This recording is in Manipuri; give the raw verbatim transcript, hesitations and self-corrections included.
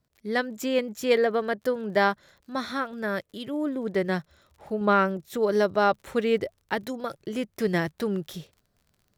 ꯂꯝꯖꯦꯟ ꯆꯦꯜꯂꯕ ꯃꯇꯨꯡꯗ ꯃꯍꯥꯛꯅ ꯏꯔꯨ ꯂꯨꯗꯅ ꯍꯨꯃꯥꯡ ꯆꯣꯠꯂꯕ ꯐꯨꯔꯤꯠ ꯑꯗꯨꯃꯛ ꯂꯤꯠꯇꯨꯅ ꯇꯨꯝꯈꯤ ꯫